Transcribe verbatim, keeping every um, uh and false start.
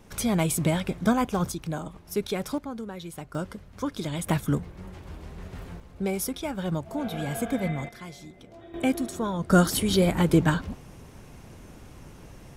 un iceberg dans l'Atlantique Nord, ce qui a trop endommagé sa coque pour qu'il reste à flot. Mais ce qui a vraiment conduit à cet événement tragique est toutefois encore sujet à débat.